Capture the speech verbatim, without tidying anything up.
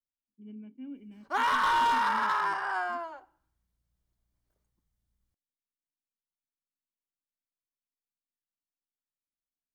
من المساوئ انها آه!